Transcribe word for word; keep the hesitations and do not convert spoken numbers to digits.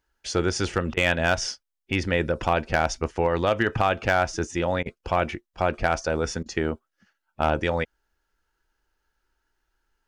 So this is from Dan S. He's made the podcast before. Love your podcast. It's the only pod- podcast I listen to. Uh, the only